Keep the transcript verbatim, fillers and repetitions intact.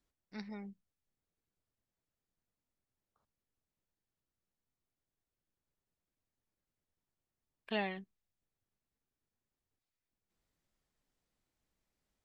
Ujú. Claro.